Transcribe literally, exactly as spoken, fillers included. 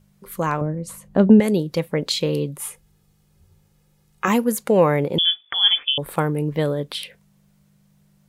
flowers of many different shades. I was born in a farming village.